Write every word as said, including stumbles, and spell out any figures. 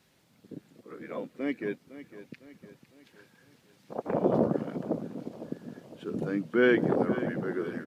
But if you don't think it, think it, think it, think it, think it, you'll never happen. So think big, you'll never be bigger than you.